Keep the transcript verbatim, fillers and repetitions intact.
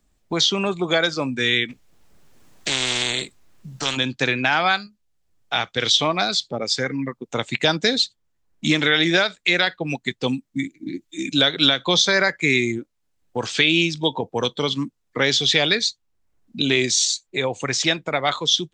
pues unos lugares donde, eh, donde entrenaban a personas para ser narcotraficantes y en realidad era como que tom- la, la cosa era que por Facebook o por otras redes sociales les eh, ofrecían trabajos